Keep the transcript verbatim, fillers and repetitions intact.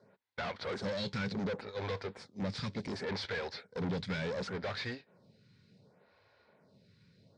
Nou, sowieso altijd omdat, omdat het maatschappelijk is en speelt. En omdat wij als redactie